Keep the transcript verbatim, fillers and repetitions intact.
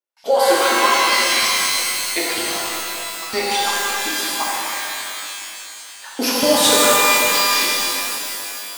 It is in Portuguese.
Os